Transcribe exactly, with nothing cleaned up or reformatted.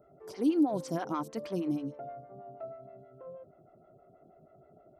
Clean water after cleaning.